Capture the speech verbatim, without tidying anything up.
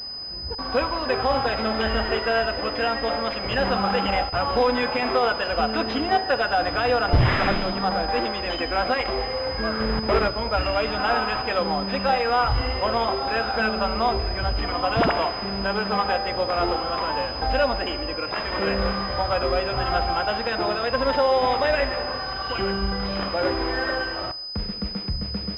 ということで今回紹介させていただいたこちらの投資マシン、皆さんもぜひねあの購入検討だったりとかちょっと気になった方はね概要欄にリンク貼っておきますのでぜひ見てみてください。それでは今回の動画は以上になるんですけども、次回はこのブレイズクラブさんの実業団チームの方々とダブルスマントやっていこうかなと思いますので、そちらもぜひ見てくださいということで今回の動画は以上になります。また次回の動画でお会いいたしましょう。バイバイバイバイバイバイ。